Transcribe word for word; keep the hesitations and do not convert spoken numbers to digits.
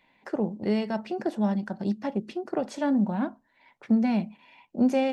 핑크로 내가 핑크 좋아하니까 막 이파리에 핑크로 칠하는 거야. 근데 인제